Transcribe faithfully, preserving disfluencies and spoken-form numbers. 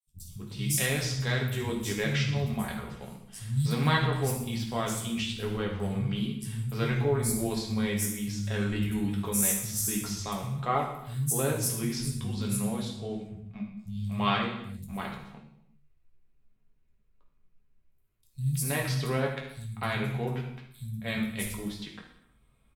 O T S cardio-directional microphone. The microphone is five inches away from me. The recording was made with a Leute Connect six sound card. Let's listen to the noise of my microphone. Next track I recorded an acoustic.